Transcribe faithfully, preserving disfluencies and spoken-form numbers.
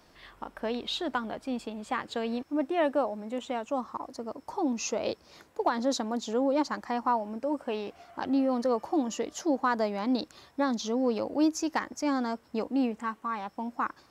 啊，可以适当的进行一下遮阴。那么第二个，我们就是要做好这个控水，不管是什么植物要想开花，我们都可以啊利用这个控水促花的原理，让植物有危机感，这样呢有利于它发芽分化。